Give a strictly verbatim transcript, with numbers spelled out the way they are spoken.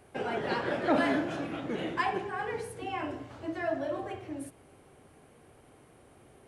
Like that. But I can understand that they're a little bit concerned